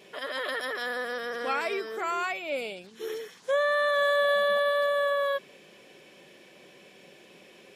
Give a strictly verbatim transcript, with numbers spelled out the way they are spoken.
Why are you crying?